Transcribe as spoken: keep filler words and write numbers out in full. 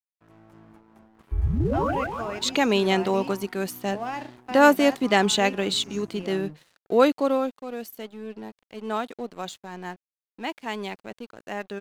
És keményen dolgozik összed, de azért vidámságra is jut idő. Olykor-olykor összegyűrnek egy nagy odvasfánál, meghányják vetik az erdő